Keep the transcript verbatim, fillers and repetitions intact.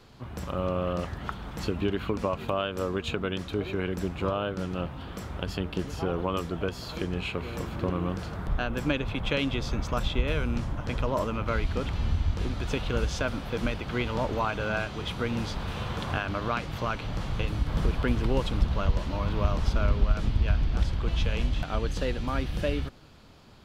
Uh, it's a beautiful par five, uh, reachable in two if you hit a good drive, and uh, I think it's uh, one of the best finish of, of tournament. And they've made a few changes since last year, and I think a lot of them are very good. In particular, the seventh, they've made the green a lot wider there, which brings um, a right flag in, which brings the water into play a lot more as well. So um, yeah, that's a good change. I would say that my favourite